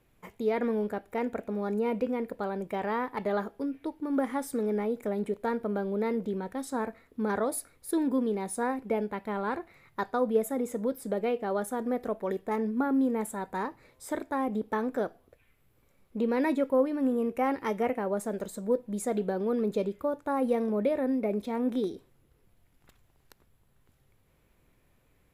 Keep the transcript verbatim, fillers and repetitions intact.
Bahtiar mengungkapkan pertemuannya dengan kepala negara adalah untuk membahas mengenai kelanjutan pembangunan di Makassar, Maros, Sungguh Minasa, dan Takalar atau biasa disebut sebagai kawasan metropolitan Maminasata, serta di Pangkep, di mana Jokowi menginginkan agar kawasan tersebut bisa dibangun menjadi kota yang modern dan canggih.